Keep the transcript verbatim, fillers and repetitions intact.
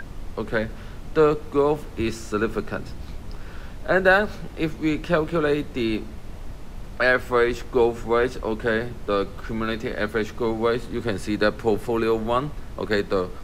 Okay, the growth is significant. And then if we calculate the average growth rate, okay, the cumulative average growth rate, you can see that portfolio one, okay, the